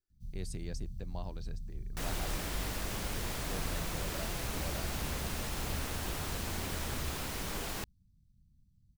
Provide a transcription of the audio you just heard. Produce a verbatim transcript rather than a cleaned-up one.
esiin ja sitten mahdollisesti vähän kommentoida.